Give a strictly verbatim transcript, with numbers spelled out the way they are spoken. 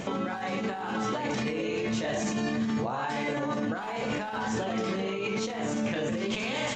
Bright cops like to play chess. Why don't bright cops like to play chess? Cause they can't.